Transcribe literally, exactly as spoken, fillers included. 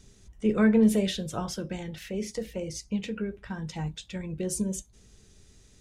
The organizations also banned face-to-face intergroup contact during business